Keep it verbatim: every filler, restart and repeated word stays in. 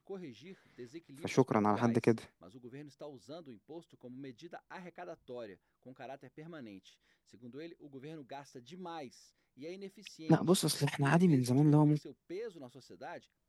فشكرا على حد كده. Mas o governo está usando o imposto como medida arrecadatória com caráter permanente. Segundo ele, o governo gasta demais e é ineficiente. لا بص اصل احنا عادي من زمان اللي هو